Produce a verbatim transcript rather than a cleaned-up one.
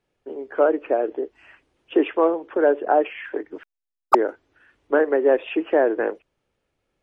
این کار کرده. چشمام پر از اشک شد. من مگر چی کردم؟